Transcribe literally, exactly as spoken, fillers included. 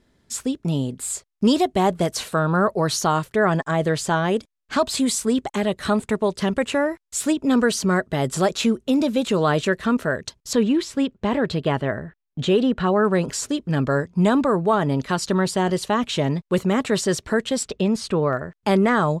Sleep needs. Need a bed that's firmer or softer on either side? Helps you sleep at a comfortable temperature? Sleep Number Smart Beds let you individualize your comfort, so you sleep better together. J D Power ranks Sleep Number number one in customer satisfaction with mattresses purchased in-store. And now,